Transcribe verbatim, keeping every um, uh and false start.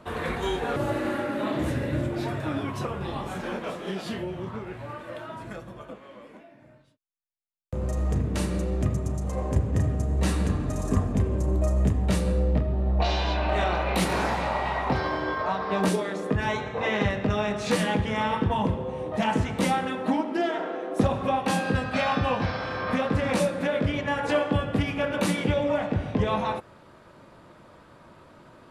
이십오 분을 I'm your worst nightmare. 너의 최악의 악몽. 다시 가는 군대. 석방 없는 감옥. 곁에 흩어기나 전문 피가 더 필요해. 여학